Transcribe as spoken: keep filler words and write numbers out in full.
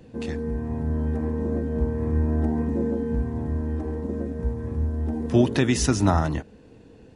Putevi saznanja.